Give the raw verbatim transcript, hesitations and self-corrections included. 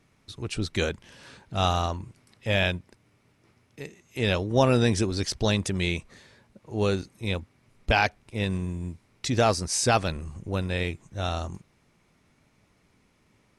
which was good. Um, and, you know, one of the things that was explained to me was, you know, back in two thousand seven when they um,